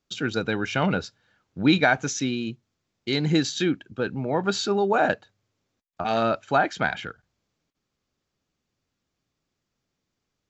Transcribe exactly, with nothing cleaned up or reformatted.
posters that they were showing us, we got to see in his suit, but more of a silhouette, uh, Flag Smasher.